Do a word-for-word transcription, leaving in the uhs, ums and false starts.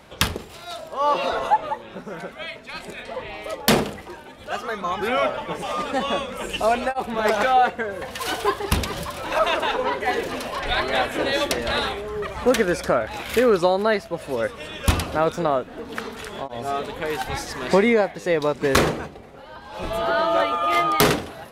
Oh. That's my mom's car. Oh no, my God. Look at this car. It was all nice before. Now it's not. Oh. No, the car is supposed to smash. What do you have to say about this?